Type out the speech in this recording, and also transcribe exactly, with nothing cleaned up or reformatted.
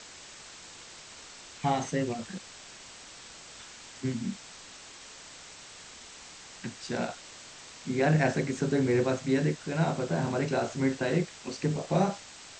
हाँ सही बात है। हम्म हम्म। अच्छा। यार ऐसा किस्सा तो मेरे पास भी है, देख ना, पता है हमारे क्लासमेट था एक, उसके पापा